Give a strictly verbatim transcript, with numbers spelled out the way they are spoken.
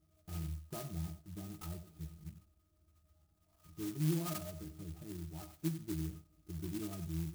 um, submap then I can go to the U R L that says, hey, watch this video, the video I D